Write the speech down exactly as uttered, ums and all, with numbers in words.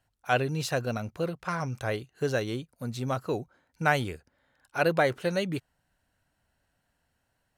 आरो निसागोनांफोर फाहामथाय होजायै अनजिमाखौ नायो आरो बायफ्लेनाय बिखा